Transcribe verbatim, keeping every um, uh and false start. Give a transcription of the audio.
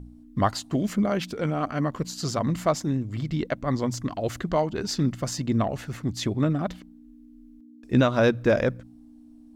Magst du vielleicht äh, einmal kurz zusammenfassen, wie die App ansonsten aufgebaut ist und was sie genau für Funktionen hat? Innerhalb der App